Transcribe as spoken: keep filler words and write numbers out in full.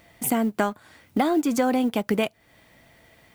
さんとラウンジ常連客で